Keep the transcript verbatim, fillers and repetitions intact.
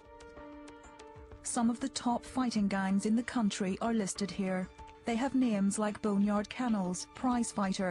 Some of the top fighting gangs in the country are listed here. They have names like Boneyard Kennels, Prizefighter,